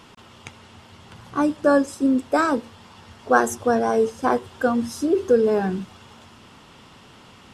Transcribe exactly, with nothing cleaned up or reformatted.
I told him that was what I had come here to learn.